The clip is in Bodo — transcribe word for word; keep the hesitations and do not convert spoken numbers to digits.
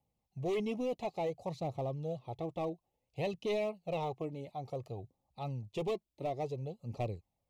बयनिबो थाखाय खर्सा खालामनो हाथावथाव हेल्थकेयार राहाफोरनि आंखालखौ आं जोबोद रागा जोंनो ओंखारो।